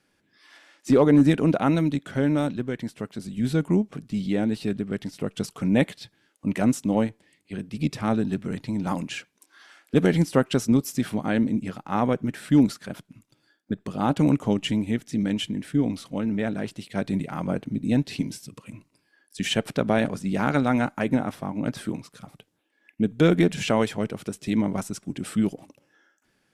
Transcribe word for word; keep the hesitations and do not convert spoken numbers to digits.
Sie organisiert unter anderem die Kölner Liberating Structures User Group, die jährliche Liberating Structures Connect und ganz neu ihre digitale Liberating Lounge. Liberating Structures nutzt sie vor allem in ihrer Arbeit mit Führungskräften. Mit Beratung und Coaching hilft sie Menschen in Führungsrollen, mehr Leichtigkeit in die Arbeit mit ihren Teams zu bringen. Sie schöpft dabei aus jahrelanger eigener Erfahrung als Führungskraft. Mit Birgit schaue ich heute auf das Thema, was ist gute Führung?